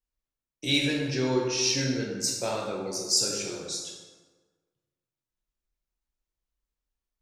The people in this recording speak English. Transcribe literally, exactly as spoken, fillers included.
Even George Schumann's father was a socialist.